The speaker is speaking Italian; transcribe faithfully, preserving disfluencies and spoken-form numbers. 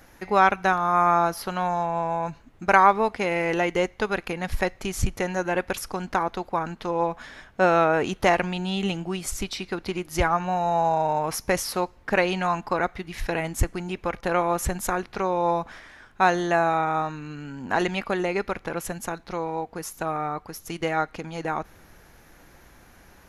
Guarda, sono bravo che l'hai detto perché in effetti si tende a dare per scontato quanto eh, i termini linguistici che utilizziamo spesso creino ancora più differenze, quindi porterò senz'altro al, um, alle mie colleghe porterò senz'altro questa, questa idea che mi hai dato.